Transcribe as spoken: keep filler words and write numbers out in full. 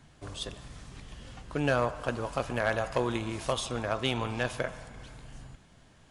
وسلم. كنا قد وقفنا على قوله: فصل عظيم النفع